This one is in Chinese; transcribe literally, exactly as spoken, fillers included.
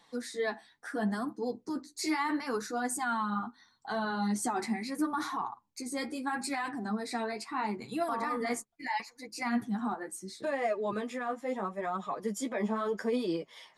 就是可能不不治安没有说像呃小城市这么好，这些地方治安可能会稍微差一点。因为我知道你在新西兰是不是治安挺好的？其实，对，我们治安非常非常好，就基本上可以